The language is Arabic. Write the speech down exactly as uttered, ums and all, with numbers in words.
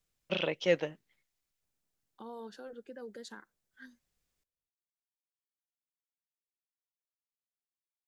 شر كده. اه شر كده وجشع.